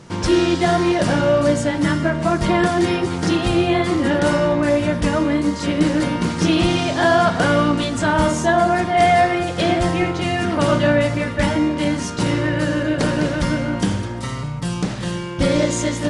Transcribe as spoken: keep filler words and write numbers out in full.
T W O is a number for counting. D and O where you're going to. T O O means also or very if you're too cold or if your friend is too. This is the